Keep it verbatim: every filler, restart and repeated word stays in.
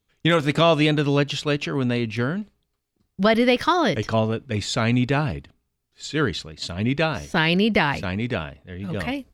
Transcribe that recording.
You know what they call the end of the legislature when they adjourn? What do they call it? They call it, they sine died. Seriously, sine die. Sine die. Sine die. There you okay. go. Okay.